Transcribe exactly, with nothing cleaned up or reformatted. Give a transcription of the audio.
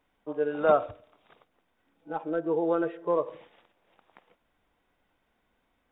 الحمد لله نحمده ونشكره